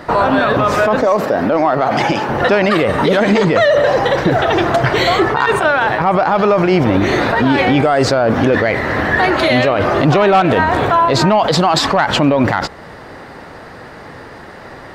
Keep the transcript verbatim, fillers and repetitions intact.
Fuck it off then, don't worry about me. Don't need it, you don't need it. That's alright. Have a, have a lovely evening. You, you guys, uh, you look great. Thank you. Enjoy. Enjoy London. It's not, it's not a scratch on Doncaster.